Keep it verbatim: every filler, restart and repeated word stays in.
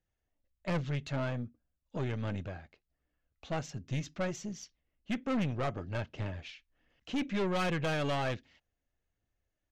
every time or your money back. Plus, at these prices, you're burning rubber, not cash. Keep your ride or die alive